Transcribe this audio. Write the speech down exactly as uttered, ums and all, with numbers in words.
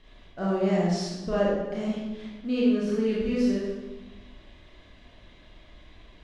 Oh, yes, but eh, needlessly abusive.